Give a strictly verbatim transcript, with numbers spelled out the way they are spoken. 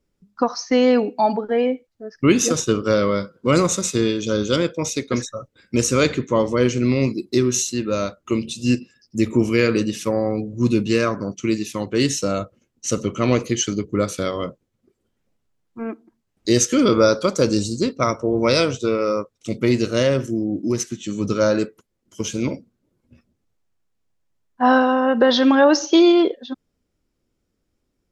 corsé ou ambré. Tu vois ce que je Oui, veux ça dire? c'est vrai, ouais. Ouais, non, ça c'est, j'avais jamais pensé comme Parce ça. Mais c'est vrai que pouvoir voyager le monde et aussi, bah, comme tu dis, découvrir les différents goûts de bière dans tous les différents pays, ça, ça peut clairement être quelque chose de cool à faire, ouais. que- Et est-ce que, bah, toi, tu as des idées par rapport au voyage de ton pays de rêve ou où est-ce que tu voudrais aller prochainement? Euh, bah, j'aimerais aussi,